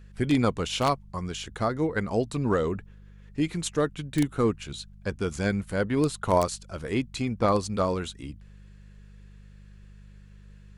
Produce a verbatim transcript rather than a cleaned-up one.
Fitting up a shop on the Chicago and Alton Road, he constructed two coaches at the then fabulous cost of eighteen thousand dollars each.